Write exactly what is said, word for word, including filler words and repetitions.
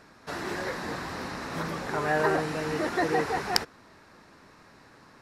Kameralarından yetiştiriyor.